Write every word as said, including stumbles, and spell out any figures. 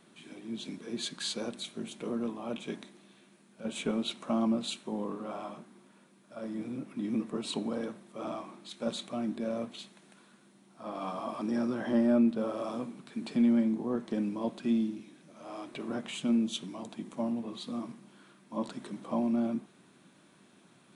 using basic sets, first order logic, uh, shows promise for uh, a un universal way of uh, specifying devs. Uh, on the other hand, uh, continuing work in multi uh, directions, multi-formalism, multi-component,